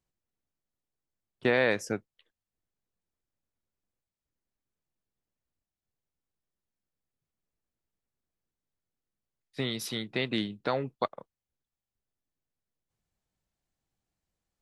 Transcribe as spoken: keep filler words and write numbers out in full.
Que é essa? Sim, sim, entendi. Então, pa-